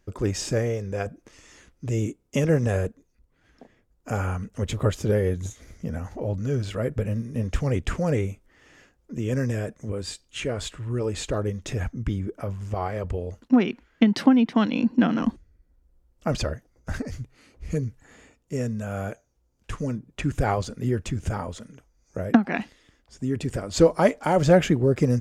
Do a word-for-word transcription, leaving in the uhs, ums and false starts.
saying that the internet, um, which of course today is, you know, old news, right? But in, in twenty twenty, the internet was just really starting to be a viable. Wait, in twenty twenty? No, no. I'm sorry. in in uh, twenty, two thousand, the year two thousand, right? Okay. So the year two thousand. So I, I was actually working in